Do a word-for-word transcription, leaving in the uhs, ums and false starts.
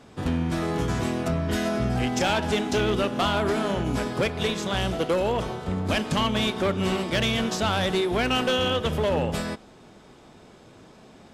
He charged into the barroom and quickly slammed the door. When Tommy couldn't get inside, he went under the floor.